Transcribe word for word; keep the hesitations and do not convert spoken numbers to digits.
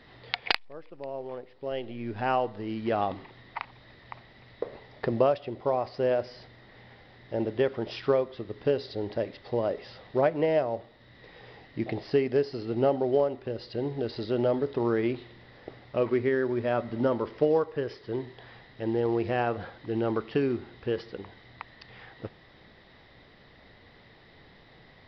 First of all, I want to explain to you how the um, combustion process and the different strokes of the piston takes place. Right now, you can see this is the number one piston, this is the number three. Over here we have the number four piston, and then we have the number two piston.